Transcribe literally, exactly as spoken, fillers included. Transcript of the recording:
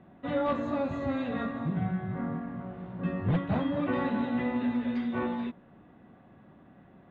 ささやく歌もない